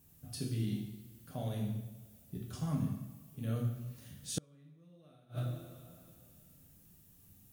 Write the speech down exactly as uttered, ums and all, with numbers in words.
to be calling it common, you know. So we'll, uh,